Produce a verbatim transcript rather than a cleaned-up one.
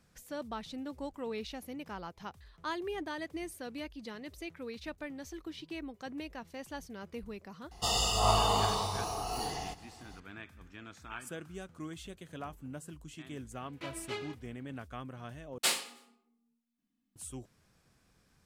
SERB बाशिंदों को Croatia से निकाला था। आलमी अदालत ने सर्बिया की जानिब से क्रोएशिया पर नस्लकुशी के मुकदमे का फैसला सुनाते हुए कहा, सर्बिया क्रोएशिया के खिलाफ नस्लकुशी के इल्जाम का सबूत देने में नाकाम रहा है और